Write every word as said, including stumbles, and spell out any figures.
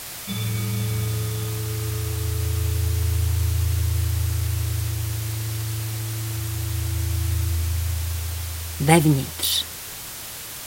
Wewnątrz.